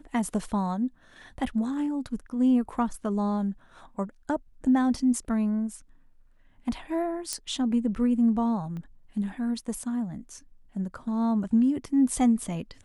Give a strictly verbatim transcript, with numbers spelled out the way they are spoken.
as the fawn, that wild with glee across the lawn, or up the mountain springs. And hers shall be the breathing balm, and hers the silence, and the calm of mute insensate